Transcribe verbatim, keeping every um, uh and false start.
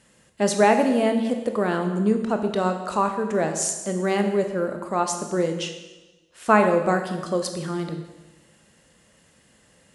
As Raggedy Ann hit the ground, the new puppy dog caught her dress and ran with her across the bridge, Fido barking close behind him.